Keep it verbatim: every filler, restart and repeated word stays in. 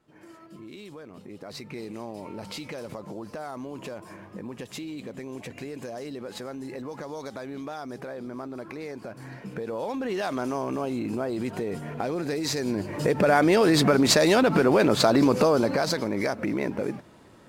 Y bueno, así que no, las chicas de la facultad, muchas, muchas chicas, tengo muchas clientes de ahí, se van, el boca a boca también va, me trae, me manda una clienta, pero hombre y dama, no, no hay, no hay, viste, algunos te dicen, es para mí o dicen para mi señora, pero bueno, salimos todos en la casa con el gas pimienta, viste.